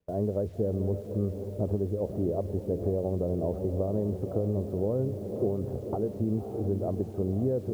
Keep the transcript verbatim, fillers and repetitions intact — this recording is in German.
eingereicht werden mussten, natürlich auch die Absichtserklärung, dann den Aufstieg wahrnehmen zu können und zu wollen. Und alle Teams sind ambitioniert